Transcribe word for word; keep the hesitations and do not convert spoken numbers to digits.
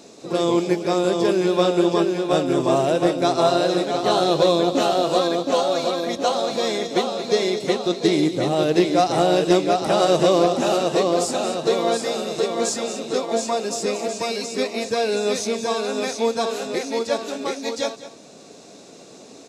कौन का जलवा नुमा अनवार का आलम क्या हो क्या हो कोई फिदा है बिन देखे तो दीदार का आलम क्या हो क्या हो सिंध अली सिंध उमर सिद्दीक इधर उस्मान उधर